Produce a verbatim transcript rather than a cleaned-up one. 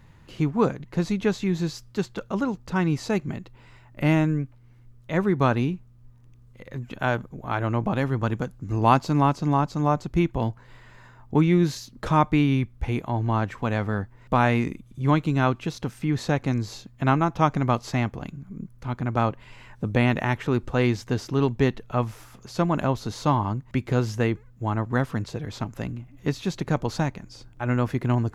he would, because he just uses just a little tiny segment. And everybody, uh, I don't know about everybody, but lots and lots and lots and lots of people will use copy, pay homage, whatever, by yoinking out just a few seconds. And I'm not talking about sampling. I'm talking about the band actually plays this little bit of someone else's song because they want to reference it or something. It's just a couple seconds. I don't know if you can own the